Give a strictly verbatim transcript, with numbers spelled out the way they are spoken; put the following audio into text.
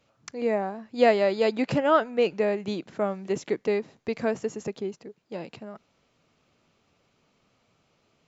ya ya ya ya you cannot make the leap from descriptive because this is the case too ya you cannot